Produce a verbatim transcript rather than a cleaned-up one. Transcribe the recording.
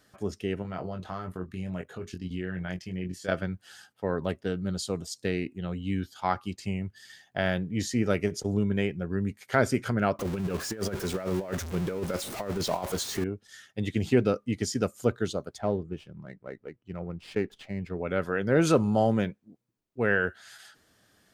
gave him at one time for being like coach of the year in nineteen eighty-seven for like the Minnesota State, you know, youth hockey team. And you see like it's illuminating the room. You can kind of see it coming out the window. It feels like this rather large window that's part of this office too. And you can hear the, you can see the flickers of a television, like, like, like, you know, when shapes change or whatever. And there's a moment where